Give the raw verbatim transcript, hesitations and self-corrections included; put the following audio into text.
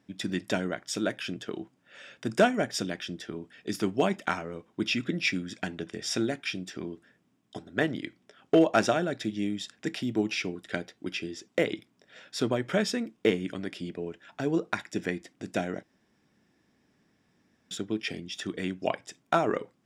to the Direct Selection tool. The Direct Selection tool is the white arrow which you can choose under the Selection tool on the menu, or as I like to use, the keyboard shortcut, which is A. So by pressing A on the keyboard, I will activate the direct. So we'll change to a white arrow.